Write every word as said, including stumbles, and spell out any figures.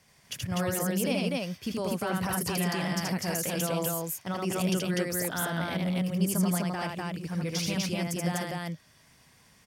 entrepreneurs in the meeting, people, people from Pasadena and Tech Coast Angels, and all these angel groups, um, and, and when you meet someone like that, you become your champion, and then